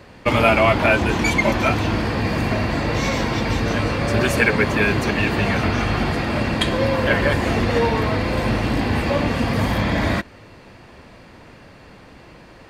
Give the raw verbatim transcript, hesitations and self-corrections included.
Some of that iPad that just popped up. So just hit it with your tip of your finger. There we go.